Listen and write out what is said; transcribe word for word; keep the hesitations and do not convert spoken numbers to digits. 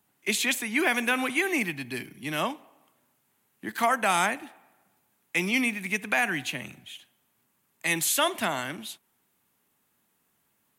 It's just that you haven't done what you needed to do, you know? Your car died, and you needed to get the battery changed. And sometimes